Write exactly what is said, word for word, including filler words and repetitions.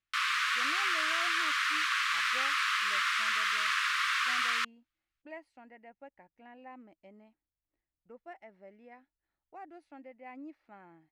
Dzona le yawo hã si abe le srɔ̃ɖeɖe, srɔ̃ɖeɣi kple srɔ̃ɖeɖe ƒe kakla la me ene. Ɖoƒe evelia, woaɖo srɔ̃ɖeɖea anyi fãa.